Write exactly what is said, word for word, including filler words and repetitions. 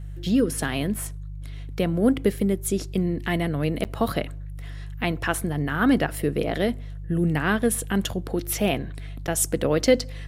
Geoscience. Der Mond befindet sich in einer neuen Epoche. Ein passender Name dafür wäre Lunares Anthropozän. Das bedeutet,